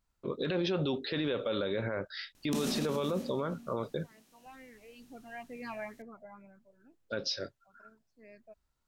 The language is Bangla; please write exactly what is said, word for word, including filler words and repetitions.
এটা ভীষণ দুঃখেরই ব্যাপার লাগে। হ্যাঁ, কি বলছিলে বলো তোমার আমাকে। হ্যাঁ, তোমার এই ঘটনা থেকে আমার একটা ঘটনা মনে পড়লো। আচ্ছা। ওটা হচ্ছে